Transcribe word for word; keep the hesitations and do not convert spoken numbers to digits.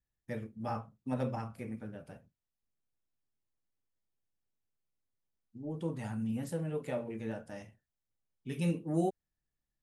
फिर भाग मतलब भाग के निकल जाता है। वो तो ध्यान नहीं है सर मेरे को क्या बोल के जाता है, लेकिन वो